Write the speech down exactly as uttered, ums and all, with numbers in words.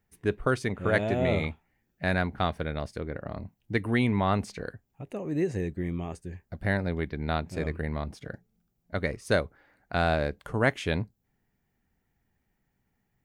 The person corrected oh. me, and I'm confident I'll still get it wrong. The Green Monster. I thought we did say the Green Monster. Apparently, we did not say oh. the Green Monster. Okay, so uh, correction.